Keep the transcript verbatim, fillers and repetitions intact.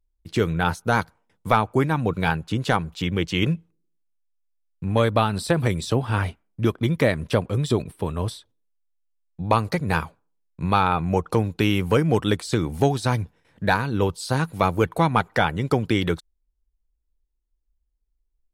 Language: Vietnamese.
thị trường Nasdaq vào cuối năm một nghìn chín trăm chín mươi chín. Mời bạn xem hình số hai được đính kèm trong ứng dụng Phonos. Bằng cách nào mà một công ty với một lịch sử vô danh đã lột xác và vượt qua mặt cả những công ty được